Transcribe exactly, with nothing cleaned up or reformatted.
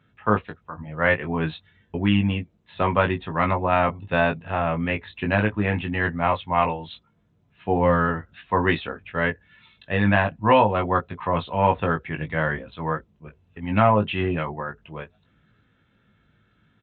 perfect for me, right? It was, we need somebody to run a lab that uh, makes genetically engineered mouse models for for research, right? And in that role, I worked across all therapeutic areas. I worked with immunology, I worked with